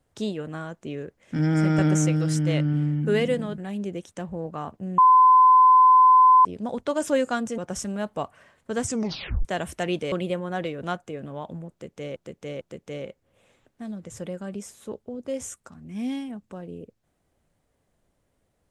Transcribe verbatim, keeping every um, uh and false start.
きいよなっていう選択肢として増えるのを ライン でできた方が、うんっていう、まあ、夫がそういう感じで、私もやっぱ私もたらふたりでどうにでもなるよなっていうのは思っててててててなのでそれが理想ですかね、やっぱり。